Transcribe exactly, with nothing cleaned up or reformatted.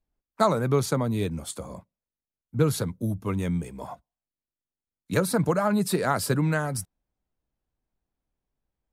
Ale nebyl jsem ani jedno z toho. Byl jsem úplně mimo. Jel jsem po dálnici A sedmnáct